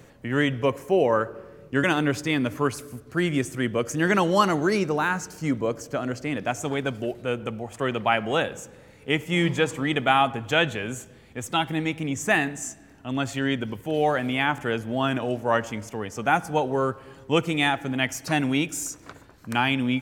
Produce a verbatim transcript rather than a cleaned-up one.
If you read book four, you're going to understand the first previous three books, and you're going to want to read the last few books to understand it. That's the way the, the, the story of the Bible is. If you just read about the Judges, it's not going to make any sense unless you read the before and the after as one overarching story. So that's what we're looking at for the next ten weeks, nine weeks.